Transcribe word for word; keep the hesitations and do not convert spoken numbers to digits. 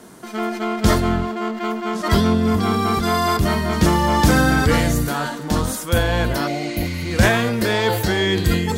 Questa atmosfera mi rende felice.